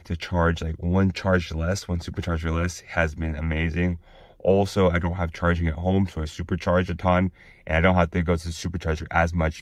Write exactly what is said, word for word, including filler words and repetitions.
to charge like one charge less, one supercharger less has been amazing. Also, I don't have charging at home, so I supercharge a ton, and I don't have to go to the supercharger as much